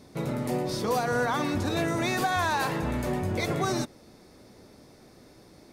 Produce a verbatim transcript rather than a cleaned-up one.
So I ran to the river. It was